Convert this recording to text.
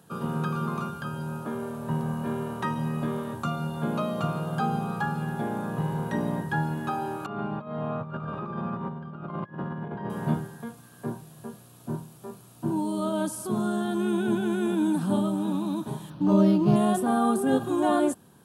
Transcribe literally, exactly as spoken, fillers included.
Mùa xuân hồng ngồi nghe giao rước ngang